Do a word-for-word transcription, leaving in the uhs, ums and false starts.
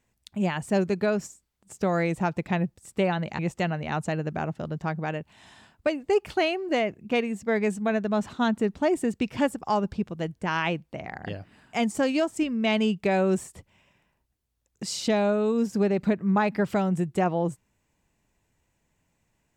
yeah, so the ghost stories have to kind of stay on the, I guess, stand on the outside of the battlefield and talk about it. But they claim that Gettysburg is one of the most haunted places because of all the people that died there. Yeah. And so you'll see many ghost shows where they put microphones at Devil's